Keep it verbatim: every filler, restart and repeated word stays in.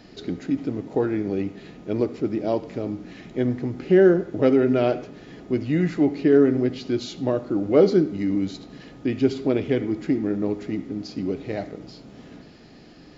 can treat them accordingly and look for the outcome and compare whether or not, with usual care in which this marker wasn't used, they just went ahead with treatment or no treatment and see what happens.